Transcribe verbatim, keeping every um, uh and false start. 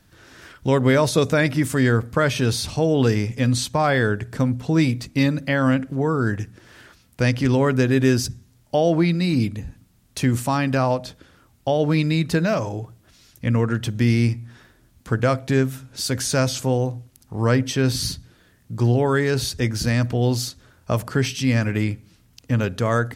Lord, we also thank you for your precious, holy, inspired, complete, inerrant word. Thank you, Lord, that it is all we need to find out all we need to know in order to be productive, successful, righteous, glorious examples of Christianity in a dark